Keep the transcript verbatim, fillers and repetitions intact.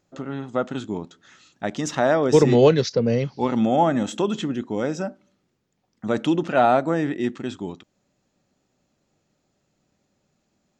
vai para o esgoto. Aqui em Israel... Esse, hormônios também. Hormônios, todo tipo de coisa, vai tudo para a água e, e para o esgoto.